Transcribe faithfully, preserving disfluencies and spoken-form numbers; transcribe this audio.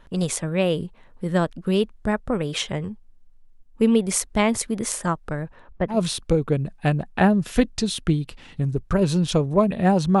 in his array without great preparation, we may dispense with the supper, but have spoken and am fit to speak in the presence of one as